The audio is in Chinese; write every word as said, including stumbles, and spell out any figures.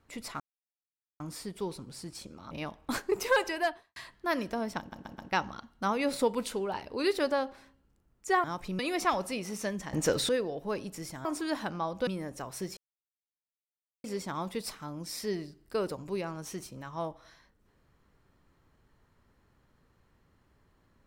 去尝试做什么事情吗？没有就会觉得那你到底想干嘛，然后又说不出来。我就觉得这样要拼命，因为像我自己是生产者，所以我会一直想是不是很矛盾的找事情，一直想要去尝试各种不一样的事情，然后